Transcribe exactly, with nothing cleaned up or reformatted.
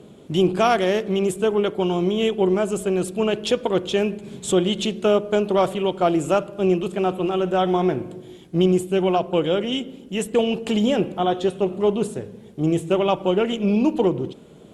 din care Ministerul Economiei urmează să ne spună ce procent solicită pentru a fi localizat în Industria Națională de Armament. Ministerul Apărării este un client al acestor produse. Ministerul Apărării nu produce.